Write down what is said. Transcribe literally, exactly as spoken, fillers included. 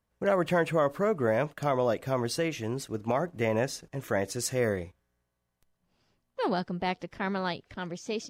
We now return to our program, Carmelite Conversations, with Mark Danis and Frances Harry. Well, welcome back to Carmelite Conversations.